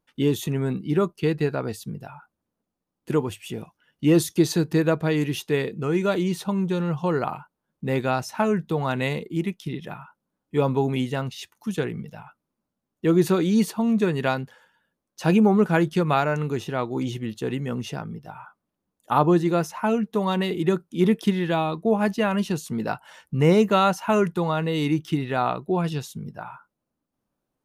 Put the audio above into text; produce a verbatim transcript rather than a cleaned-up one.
예수님은 이렇게 대답했습니다. 들어보십시오. 예수께서 대답하여 이르시되 너희가 이 성전을 헐라 내가 사흘 동안에 일으키리라. 요한복음 이 장 십구 절입니다. 여기서 이 성전이란 자기 몸을 가리켜 말하는 것이라고 이십일 절이 명시합니다. 아버지가 사흘 동안에 일으키리라고 하지 않으셨습니다. 내가 사흘 동안에 일으키리라고 하셨습니다.